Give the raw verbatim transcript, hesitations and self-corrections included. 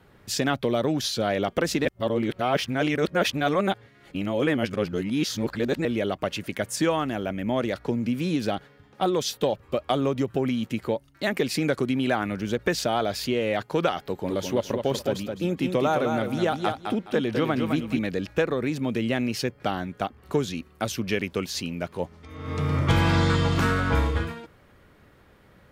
Senato La Russa e la Presidente National inoltre credere alla pacificazione, alla memoria condivisa, allo stop all'odio politico. E anche il sindaco di Milano, Giuseppe Sala, si è accodato con, con la sua, la sua proposta, proposta di intitolare una via, una via a, tutte a tutte le giovani, giovani vittime del terrorismo degli anni settanta. Così ha suggerito il sindaco.